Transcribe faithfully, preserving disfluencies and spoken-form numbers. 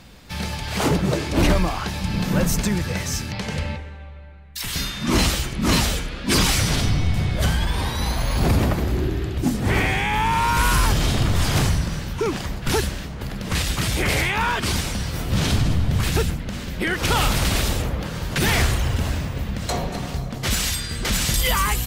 Come on, let's do this. Here it comes! There!